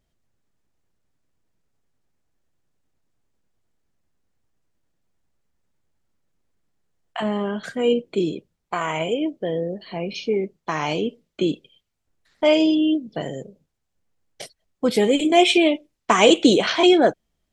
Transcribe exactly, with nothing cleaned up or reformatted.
呃，黑底白纹还是白底黑纹？我觉得应该是白底黑纹